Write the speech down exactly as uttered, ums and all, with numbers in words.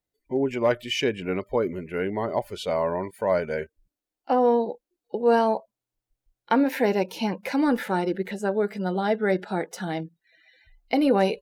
Or would you like to schedule an appointment during my office hour on Friday? Oh, well, I'm afraid I can't come on Friday because I work in the library part-time. Anyway,